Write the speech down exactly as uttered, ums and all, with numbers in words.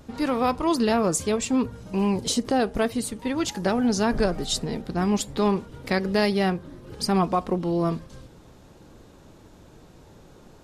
Первый вопрос для вас. Я, в общем, считаю профессию переводчика довольно загадочной, потому что, когда я сама попробовала